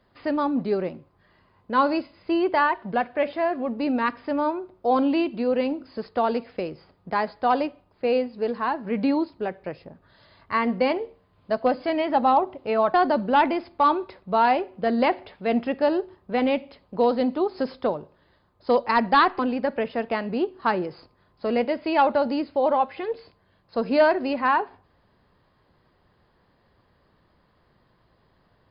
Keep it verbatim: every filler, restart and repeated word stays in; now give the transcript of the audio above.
maximum during. Now we see that blood pressure would be maximum only during systolic phase. Diastolic phase will have reduced blood pressure. And then the question is about aorta. The blood is pumped by the left ventricle when it goes into systole. So at that only the pressure can be highest. So let us see out of these four options. So here we have